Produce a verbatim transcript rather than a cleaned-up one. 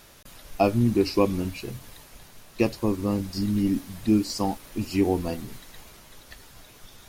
Avenue de Schwab-München, quatre-vingt-dix mille deux cents Giromagny